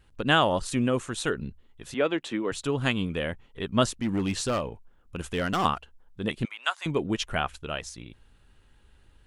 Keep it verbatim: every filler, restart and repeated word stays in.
But now I'll soon know for certain. If the other two are still hanging there, it must be really so. But if they are not, then it can be nothing but witchcraft that I see.